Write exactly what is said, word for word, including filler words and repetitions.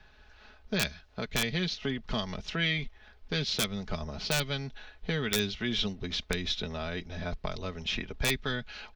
There. Okay, here's three comma three. There's seven comma seven. Here it is, reasonably spaced in an eight and a half by eleven sheet of paper.